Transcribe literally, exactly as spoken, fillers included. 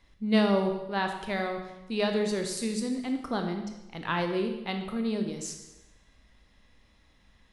No, laughed Carol. The others are Susan and Clement and Eily and Cornelius.